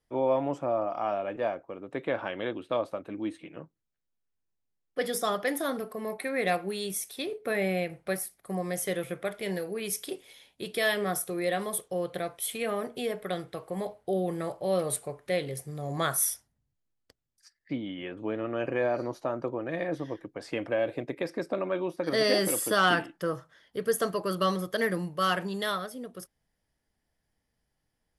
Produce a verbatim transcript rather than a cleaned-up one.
O vamos a, a dar allá. Acuérdate que a Jaime le gusta bastante el whisky, ¿no? Pues yo estaba pensando como que hubiera whisky, pues, pues como meseros repartiendo whisky y que además tuviéramos otra opción y de pronto como uno o dos cócteles, no más. Sí, es bueno no enredarnos tanto con eso, porque pues siempre va a haber gente que es que esto no me gusta, que no sé qué, pero pues sí. Exacto. Y pues tampoco vamos a tener un bar ni nada, sino pues